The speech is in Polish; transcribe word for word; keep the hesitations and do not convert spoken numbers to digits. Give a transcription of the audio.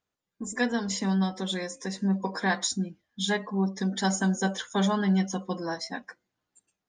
Zgadzam się na to, że jesteśmy pokraczni — rzekł tymczasem zatrwożony nieco Podlasiak.